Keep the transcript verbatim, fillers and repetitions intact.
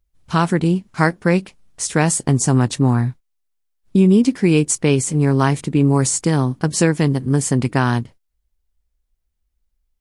poverty, heartbreak, stress, and so much more. You need to create space in your life to be more still, observant, and listen to God.